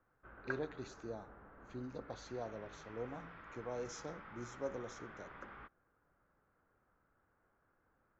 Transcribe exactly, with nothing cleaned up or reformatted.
Era cristià, fill de Pacià de Barcelona que va ésser bisbe de la ciutat.